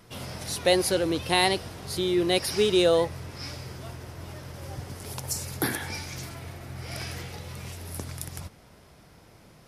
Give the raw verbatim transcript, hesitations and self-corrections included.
Spencer the mechanic. See you next video.